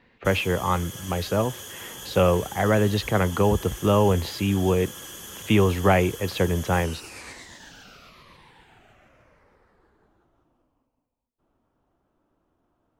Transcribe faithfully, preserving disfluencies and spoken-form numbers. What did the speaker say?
pressure on myself. So I rather just kind of go with the flow and see what feels right at certain times.